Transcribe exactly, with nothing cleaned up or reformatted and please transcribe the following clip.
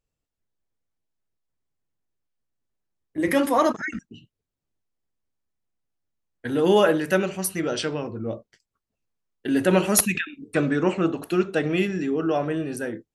اللي كان في اقرب حاجه، اللي هو اللي تامر حسني بقى شبهه دلوقتي. اللي تامر حسني كان كان بيروح لدكتور التجميل يقول له عاملني زيه.